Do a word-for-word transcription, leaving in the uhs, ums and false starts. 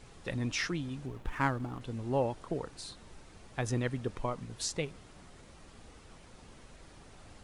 and intrigue were paramount in the law courts, as in every department of state.